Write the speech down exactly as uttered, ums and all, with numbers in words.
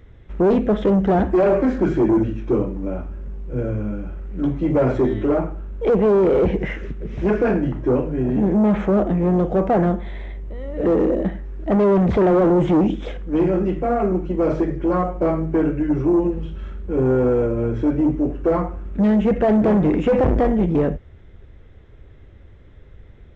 Oui, pour Sainte-Claire. Et alors, qu'est-ce que c'est le dictum, là euh, L'outil va Sainte-Claire? Eh bien... Il n'y a pas de dictum, mais... Ma foi, je ne crois pas, non. Euh, c'est la voie juste. Mais on dit pas, l'outil va Sainte-Claire, Pam perdu jaune, euh, se dit pourtant... Non, j'ai pas entendu, j'ai pas entendu dire.